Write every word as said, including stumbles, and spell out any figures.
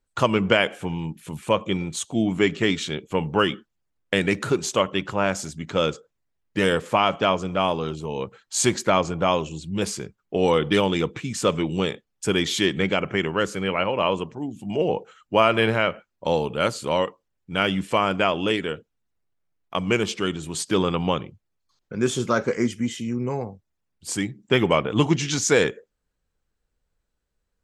coming back from, from fucking school vacation, from break, and they couldn't start their classes because their five thousand dollars or six thousand dollars was missing, or they only a piece of it went to their shit, and they got to pay the rest, and they're like, hold on, I was approved for more. Why I didn't have, oh, that's art. Now you find out later, administrators were stealing the money. And this is like an H B C U norm. See, think about that. Look what you just said.